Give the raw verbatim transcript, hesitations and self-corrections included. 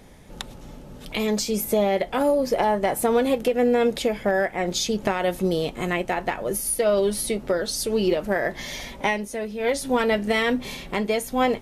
And she said, oh, uh, that someone had given them to her and she thought of me. And I thought that was so super sweet of her. And so here's one of them. And this one